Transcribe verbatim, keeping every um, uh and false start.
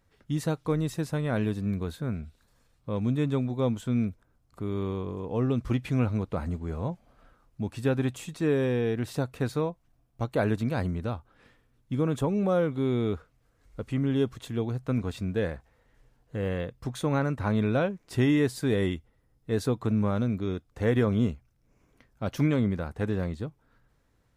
이 사건이 세상에 알려진 것은 어, 문재인 정부가 무슨 그 언론 브리핑을 한 것도 아니고요. 뭐 기자들의 취재를 시작해서 밖에 알려진 게 아닙니다. 이거는 정말 그 비밀리에 붙이려고 했던 것인데 에, 북송하는 당일날 제이에스에이에서 근무하는 그 대령이 아 중령입니다. 대대장이죠.